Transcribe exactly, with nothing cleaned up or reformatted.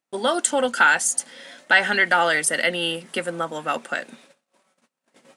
below total cost by one hundred dollars at any given level of output.